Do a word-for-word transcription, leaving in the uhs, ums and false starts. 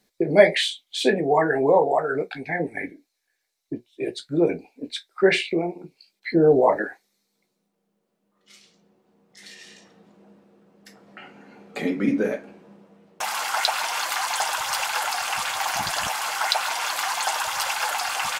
it makes city water and well water look contaminated. It's, it's good. It's crystalline, pure water. Can't beat that.